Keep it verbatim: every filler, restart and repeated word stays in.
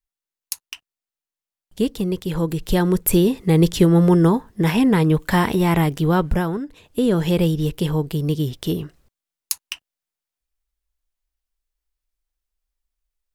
Gĩkĩ nĩ kĩhonge kĩa mũtĩ na nĩ kĩũmũ mũno na hena nyoka ya rangi wa brown ĩyohereirie kĩhonge-inĩ gĩkĩ.